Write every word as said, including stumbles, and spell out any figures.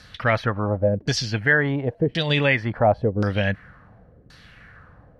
crossover event. This is a very efficiently lazy crossover event.